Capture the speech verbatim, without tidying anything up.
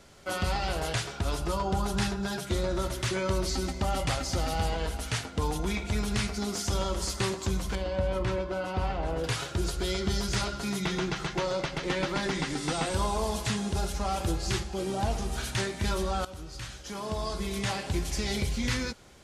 No one in the together, girls is by my side. But we can leave till suns go to paradise. This baby's up to you, whatever you like. On to the tropics, Hippolytus and Calatus. Shorty, I can take you.